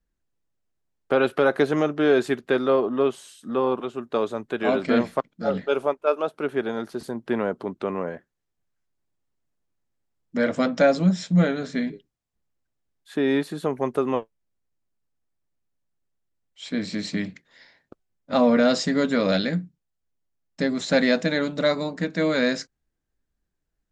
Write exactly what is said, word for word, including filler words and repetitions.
Pero espera que se me olvidó decirte lo- los, los resultados anteriores. Ok, Ver, fanta- dale. ver fantasmas prefieren el sesenta y nueve punto nueve. Ver fantasmas, bueno, sí. Sí, sí, son fantasmas. Sí, sí, sí. Ahora sigo yo, dale. ¿Te gustaría tener un dragón que te obedezca